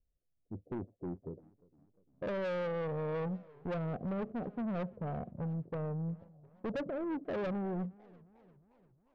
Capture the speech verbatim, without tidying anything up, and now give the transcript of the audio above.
She's too stupid. Oh, yeah, no, it's not for healthcare, and um, it doesn't really say any